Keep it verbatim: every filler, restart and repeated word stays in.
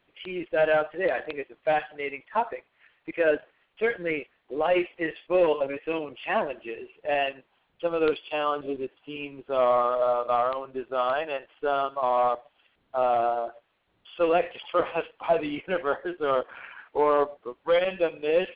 tease that out today. I think it's a fascinating topic because certainly life is full of its own challenges, and some of those challenges, it seems, are of our own design, and some are uh, selected for us by the universe or or randomness